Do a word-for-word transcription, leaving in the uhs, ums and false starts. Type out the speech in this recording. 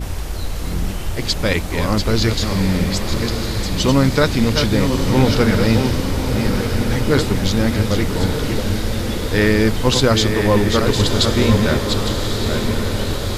ex paesi ex comunisti sono entrati in Occidente volontariamente, e questo bisogna anche fare i conti, e forse ha sottovalutato questa spinta.